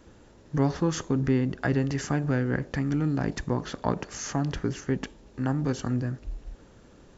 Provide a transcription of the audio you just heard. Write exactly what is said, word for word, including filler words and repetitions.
Brothels could be identified by a rectangular light box out front with red numbers on them.